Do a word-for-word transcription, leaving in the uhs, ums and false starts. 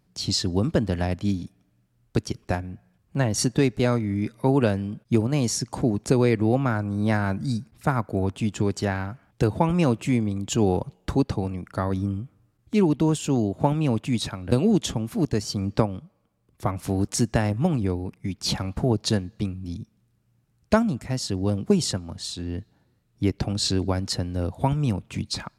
其实文本的来历不简单，那也是对标于欧人尤内斯库这位罗马尼亚裔法国剧作家的荒谬剧名作《秃头女高音》。一如多数荒谬剧场人物重复的行动，仿佛自带梦游与强迫症病理。当你开始问为什么时，也同时完成了荒谬剧场。